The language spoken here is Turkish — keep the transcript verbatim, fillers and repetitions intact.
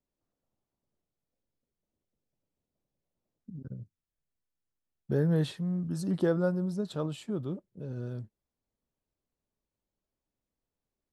Benim eşim biz ilk evlendiğimizde çalışıyordu. Ee,